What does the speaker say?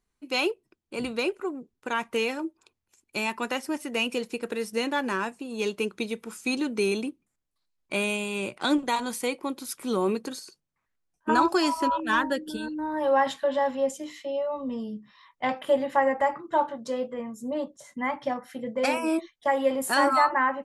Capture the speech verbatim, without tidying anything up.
vem, ele vem para a Terra, é, acontece um acidente, ele fica preso dentro da nave e ele tem que pedir pro filho dele é, andar não sei quantos quilômetros, não conhecendo nada aqui. Ah, eu acho que eu já vi esse filme. É que ele faz até com o próprio Jaden Smith, né? Que é o filho dele. É, Que aí ele sai da aham, nave